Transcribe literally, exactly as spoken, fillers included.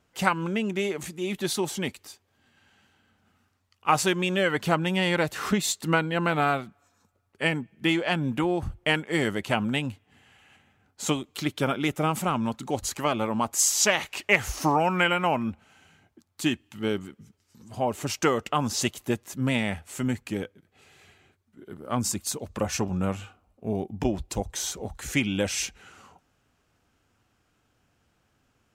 kamning, det, det är ju inte så snyggt. Alltså min överkamning är ju rätt schysst, men jag menar, en, det är ju ändå en överkamning. Så klickar, letar han fram något gott skvaller om att Zac Efron eller någon typ eh, har förstört ansiktet med för mycket ansiktsoperationer och botox och fillers.